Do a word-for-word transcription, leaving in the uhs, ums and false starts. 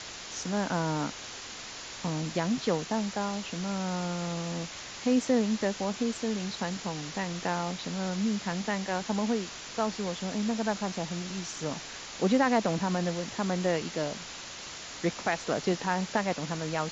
什么呃嗯洋酒蛋糕，什么黑森林德国黑森林传统蛋糕，什么蜜糖蛋糕，他们会告诉我说，哎，那个蛋看起来很有意思哦。我就大概懂他们的问他们的一个 request 了，就是他大概懂他们的要求。